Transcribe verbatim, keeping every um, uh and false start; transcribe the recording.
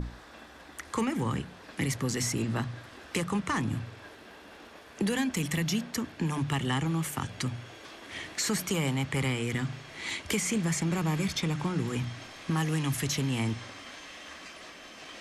Come vuoi, rispose Silva. Ti accompagno. Durante il tragitto non parlarono affatto. Sostiene Pereira che Silva sembrava avercela con lui, ma lui non fece niente.